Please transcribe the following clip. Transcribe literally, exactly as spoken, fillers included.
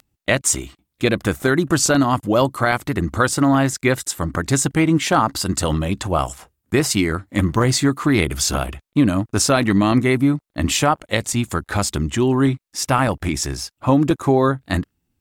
Etsy. Get up to thirty percent off well-crafted and personalized gifts from participating shops until May twelfth. This year, embrace your creative side. You know, the side your mom gave you. And shop Etsy for custom jewelry, style pieces, home decor, and